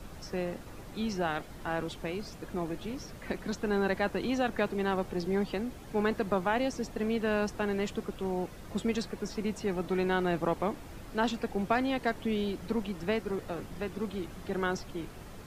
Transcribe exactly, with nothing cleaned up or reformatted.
се Изар Aerospace Technologies, кръстене на реката Изар, която минава през Мюнхен. В момента Бавария се стреми да стане нещо като космическата Силициева долина на Европа. Нашата компания, както и други две, две други германски